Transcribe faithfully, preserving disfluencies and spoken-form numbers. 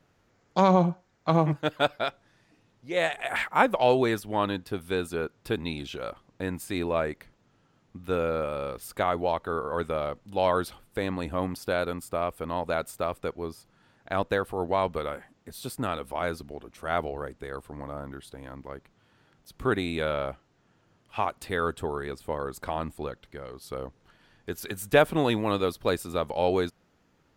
Oh, oh. Yeah, I've always wanted to visit Tunisia and see, like, the Skywalker or the Lars family homestead and stuff and all that stuff that was out there for a while, but I, it's just not advisable to travel right there from what I understand. Like, it's pretty uh, hot territory as far as conflict goes, so it's it's definitely one of those places I've always